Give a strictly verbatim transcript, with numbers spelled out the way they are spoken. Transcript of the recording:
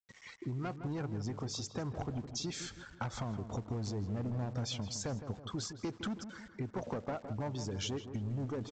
et maintenir des écosystèmes productifs afin de proposer une alimentation saine pour tous et toutes, et pourquoi pas d'envisager une nouvelle